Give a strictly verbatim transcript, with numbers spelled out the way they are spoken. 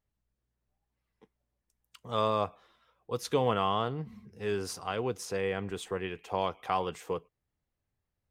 Uh, what's going on is I would say I'm just ready to talk college foot